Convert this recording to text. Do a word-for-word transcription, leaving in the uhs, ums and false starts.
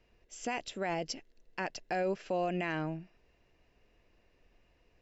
Set red at oh four now.